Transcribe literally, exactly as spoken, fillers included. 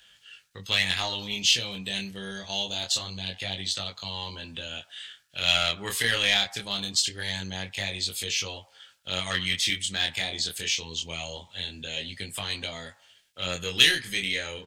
we're playing a Halloween show in Denver. All that's on mad caddies dot com, and uh, uh, we're fairly active on Instagram, Mad Caddies Official. Uh, our YouTube's Mad Caddies Official as well, and uh, you can find our uh, the lyric video